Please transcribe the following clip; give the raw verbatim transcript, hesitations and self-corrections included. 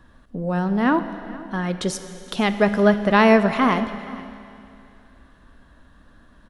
Well now, I just can't recollect that I ever had.